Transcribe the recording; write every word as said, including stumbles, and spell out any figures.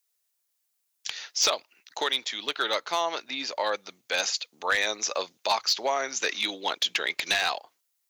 So, according to liquor dot com, these are the best brands of boxed wines that you want to drink now.